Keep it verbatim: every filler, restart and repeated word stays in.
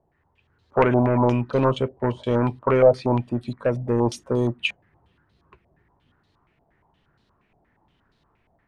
Por el momento no se poseen pruebas científicas de este hecho.